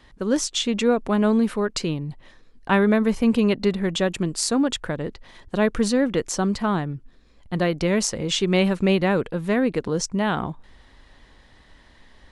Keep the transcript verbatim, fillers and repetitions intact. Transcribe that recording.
The list she drew up when only fourteen. I remember thinking it did her judgment so much credit that I preserved it some time, and I dare say she may have made out a very good list now.